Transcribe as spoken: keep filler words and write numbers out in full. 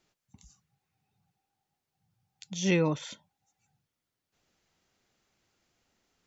джиос